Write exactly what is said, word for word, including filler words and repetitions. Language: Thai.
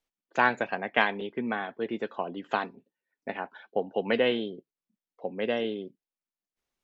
สร้างสถานการณ์นี้ขึ้นมาเพื่อที่จะขอรีฟันด์นะครับผมผมไม่ได้ผมไม่ได้